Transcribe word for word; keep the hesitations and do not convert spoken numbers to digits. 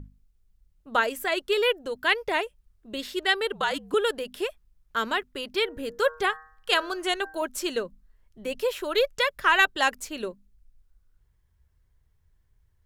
বাইসাইকেলের দোকানটায় বেশি দামের বাইকগুলো দেখে আমার পেটের ভেতরটা কেমন যেন করছিল। দেখে শরীরটা খারাপ লাগছিল।